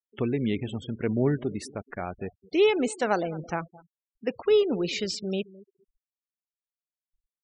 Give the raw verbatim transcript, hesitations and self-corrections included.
le mie che sono sempre molto distaccate. Dear mister Valenta, the Queen wishes me